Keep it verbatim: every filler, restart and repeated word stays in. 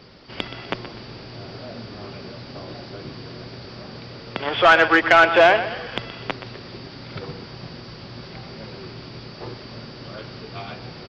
No sign of recontact.